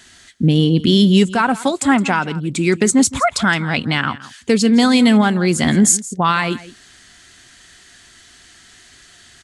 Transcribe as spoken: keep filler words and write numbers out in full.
Maybe you've got a full-time job and you do your business part-time right now. There's a million and one reasons why